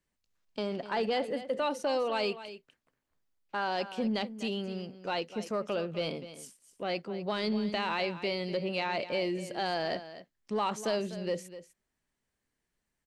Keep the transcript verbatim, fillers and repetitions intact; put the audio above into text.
And I guess it's, it's also like uh, connecting like historical events. Like one that I've been looking at is uh, Lost of the